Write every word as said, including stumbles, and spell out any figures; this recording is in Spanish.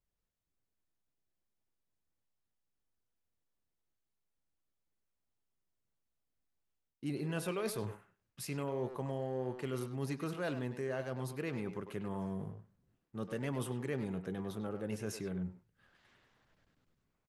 Y, y no solo eso, sino como que los músicos realmente hagamos gremio, porque no, no tenemos un gremio, no tenemos una organización